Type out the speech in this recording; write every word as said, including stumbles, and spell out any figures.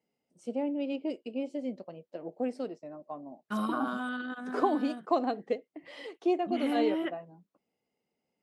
知り合いのイギイギリス人とかに言ったら怒りそうですね。なんかあの、スコーンスコーンいっあこなんて聞いたあ、ことないよみね。たいな。